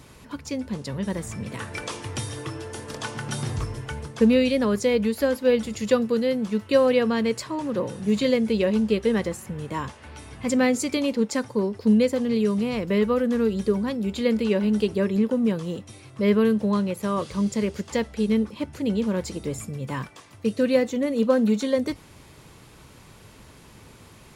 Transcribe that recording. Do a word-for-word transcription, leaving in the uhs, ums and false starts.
확진 판정을 받았습니다. 금요일인 어제 뉴사우스웨일즈 주정부는 육 개월여 만에 처음으로 뉴질랜드 여행객을 맞았습니다. 하지만 시드니 도착 후 국내선을 이용해 멜버른으로 이동한 뉴질랜드 여행객 열일곱 명이 멜버른 공항에서 경찰에 붙잡히는 해프닝이 벌어지기도 했습니다. 빅토리아주는 이번 뉴질랜드